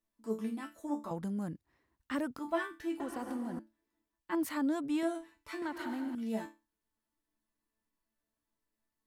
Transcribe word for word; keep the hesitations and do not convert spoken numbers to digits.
गोग्लैना खर' गावदोंमोन आरो गोबां थै गजादोंमोन। आं सानो बियो थांना थानाय नंलिया।